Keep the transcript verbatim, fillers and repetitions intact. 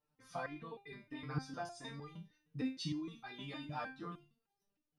Fajro eltenas la semojn de ĉiuj aliaj aĵoj.